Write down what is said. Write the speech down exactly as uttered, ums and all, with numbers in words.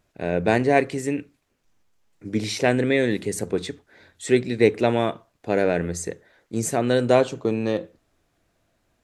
Ee, bence herkesin bilinçlendirmeye yönelik hesap açıp sürekli reklama para vermesi, insanların daha çok önüne